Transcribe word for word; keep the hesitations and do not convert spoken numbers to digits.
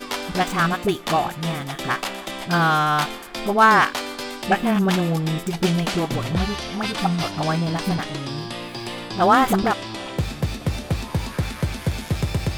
ประชามติก่อนเนี่ยนะคะเพราะว่ารัฐธรรมนูญจริงๆในตัวบทไม่ได้ไม่ได้กำหนดเอาไว้ในลักษณะนี้แต่ว่าสำหรับ